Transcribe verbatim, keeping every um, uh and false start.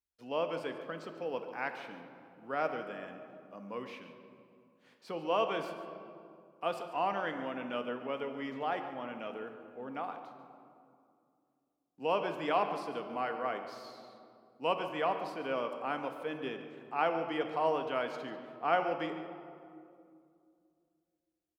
Love is a principle of action rather than emotion. So love is us honoring one another whether we like one another or not. Love is the opposite of my rights. Love is the opposite of I'm offended, I will be apologized to, I will be...